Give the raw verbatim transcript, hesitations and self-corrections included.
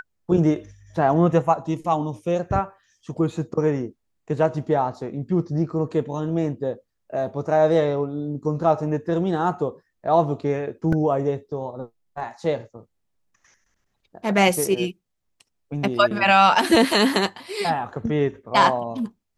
Quindi, cioè, uno ti fa, ti fa un'offerta su quel settore lì, che già ti piace, in più ti dicono che probabilmente eh, potrai avere un contratto indeterminato, è ovvio che tu hai detto, eh, certo. Eh beh, Eh, che- sì. E poi quindi, però... eh, ho capito, però...